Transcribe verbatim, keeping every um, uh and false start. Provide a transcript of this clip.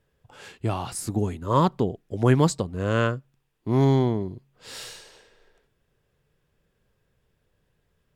いやーすごいなと思いましたね。うん